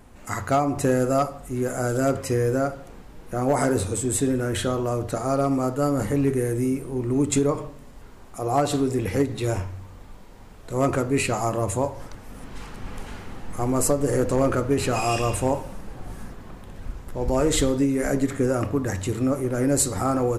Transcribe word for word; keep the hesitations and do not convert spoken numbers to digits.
أحكام تيدا هي آداب تيدا يعني واحد حسوسنا إن شاء الله تعالى ما دام حل جدي والوجرة العاشر ذي الحجة توانك بيش عرفة أما صدق توانك بيش عرفة فضائش ودي أجر كذا نكون حجرنا إلى هنا سبحانه